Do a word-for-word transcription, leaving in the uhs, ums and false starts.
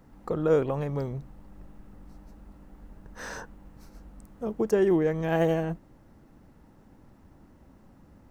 ก็เลิกแล้วไงมึงแล้วกูจะอยู่ยังไงอะ